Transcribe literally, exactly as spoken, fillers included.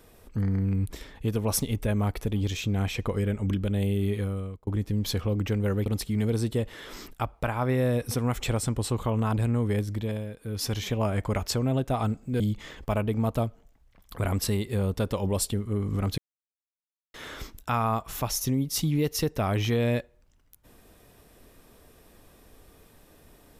Je to vlastně i téma, který řeší náš jako jeden oblíbený uh, kognitivní psycholog John Verwey v Toronské univerzitě. A právě zrovna včera jsem poslouchal nádhernou věc, kde se řešila jako racionalita a paradigmata v rámci uh, této oblasti. V rámci a fascinující věc je ta, že